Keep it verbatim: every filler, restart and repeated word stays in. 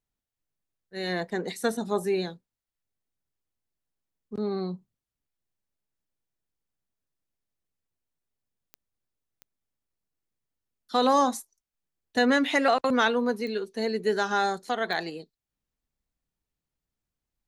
آه، كان إحساسها فظيع. مم. خلاص. تمام، حلو أوي المعلومة دي اللي قلتها لي دي، ده هتفرج عليه.